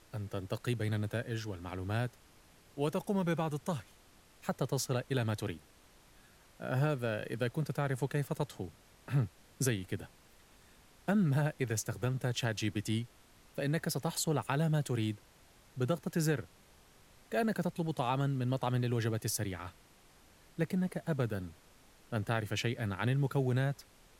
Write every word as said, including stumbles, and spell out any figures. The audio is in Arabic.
أن تنتقي بين النتائج والمعلومات وتقوم ببعض الطهي حتى تصل إلى ما تريد. هذا إذا كنت تعرف كيف تطهو زي كده. أما إذا استخدمت تشات جي بي تي فإنك ستحصل على ما تريد بضغطة زر، كأنك تطلب طعاما من مطعم للوجبات السريعة، لكنك أبدا لن تعرف شيئا عن المكونات